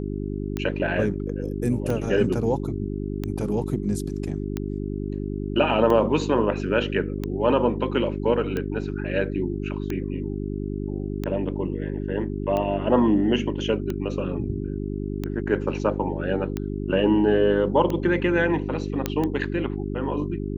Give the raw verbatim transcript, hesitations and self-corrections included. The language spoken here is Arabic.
بشكل عام. طيب انت انت رواقب انت رواقب بنسبة كام؟ لا انا ما بص انا ما بحسبهاش كده، وانا بنتقي الافكار اللي تناسب حياتي وشخصيتي والكلام ده كله يعني فاهم. فانا مش متشدد مثلا لفكره فلسفه معينه، لان برضو كده كده يعني الفلاسفه نفسهم بيختلفوا، فاهم قصدي؟